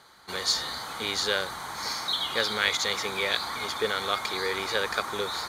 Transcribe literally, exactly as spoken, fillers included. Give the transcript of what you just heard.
He's uh, he hasn't managed anything yet. He's been unlucky really. He's had a couple of